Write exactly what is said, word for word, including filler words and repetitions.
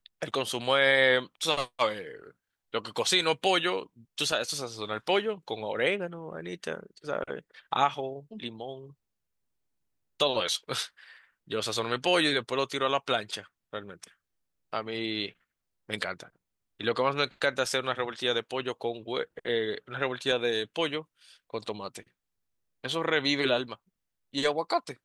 El consumo es, tú sabes, lo que cocino, pollo, tú sabes, esto se sazona el pollo con orégano, anita, tú sabes, ajo, limón, todo eso. Yo sazono mi pollo y después lo tiro a la plancha, realmente. A mí me encanta. Y lo que más me encanta es hacer una revoltilla de pollo con hue- eh, una revoltilla de pollo con tomate. Eso revive el alma. Y aguacate.